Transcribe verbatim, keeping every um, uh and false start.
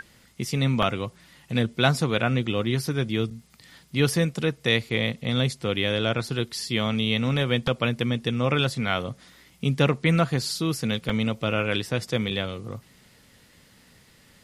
Y sin embargo, en el plan soberano y glorioso de Dios, Dios se entreteje en la historia de la resurrección y en un evento aparentemente no relacionado, interrumpiendo a Jesús en el camino para realizar este milagro.